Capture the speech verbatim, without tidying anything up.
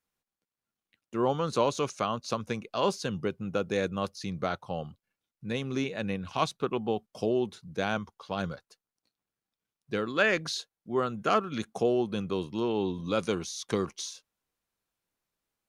The Romans also found something else in Britain that they had not seen back home, namely an inhospitable, cold, damp climate. Their legs were undoubtedly cold in those little leather skirts.